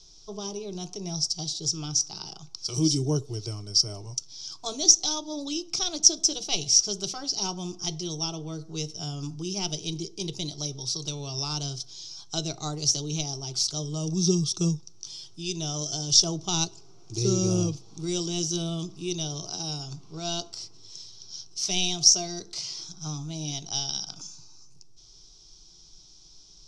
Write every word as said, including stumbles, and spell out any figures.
Nobody or nothing else. That's just my style. So who'd you work with on this album? On this album, we kind of took to the face because the first album I did a lot of work with. Um, we have an ind- independent label, so there were a lot of other artists that we had, like Skolo, what's up, Sko? You know, uh, Shopak, uh, Realism, you know, um, Ruck, Fam, Cirque. Oh man, uh,